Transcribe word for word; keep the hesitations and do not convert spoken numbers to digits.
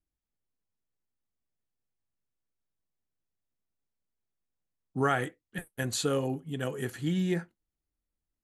Right. And so, you know, if he